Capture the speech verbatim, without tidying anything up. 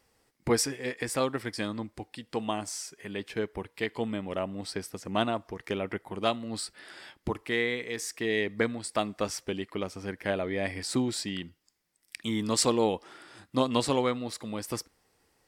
Pues he, he estado reflexionando un poquito más el hecho de por qué conmemoramos esta semana, por qué la recordamos, por qué es que vemos tantas películas acerca de la vida de Jesús y, y no solo, no, no solo vemos como estas